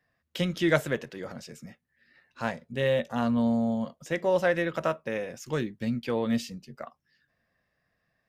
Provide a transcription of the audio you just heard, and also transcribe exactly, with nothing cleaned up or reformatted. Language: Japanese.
研究が全てという話ですね。はい。で、あの、成功されている方って、すごい勉強熱心というか、